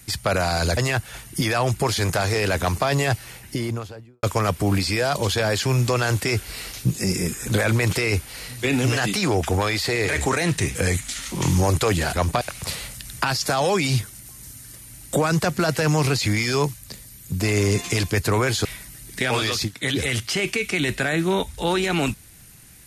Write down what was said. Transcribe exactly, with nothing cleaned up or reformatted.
para la campaña y da un porcentaje de la campaña y nos ayuda con la publicidad, o sea, es un donante eh, realmente nativo, como dice recurrente eh, Montoya. Campaña. Hasta hoy, ¿cuánta plata hemos recibido de el Petroverso? Digamos, de, el, el cheque que le traigo hoy a Montoya